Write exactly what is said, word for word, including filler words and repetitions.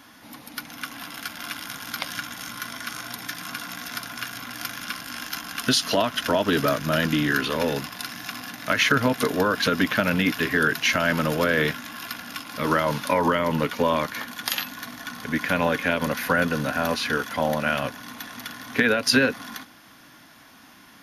This clock's probably about ninety years old. I sure hope it works. That'd be kind of neat to hear it chiming away around around the clock. It'd be kind of like having a friend in the house here calling out. Okay, that's it.